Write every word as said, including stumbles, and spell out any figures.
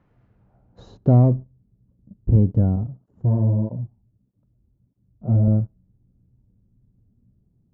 Stop pedal for a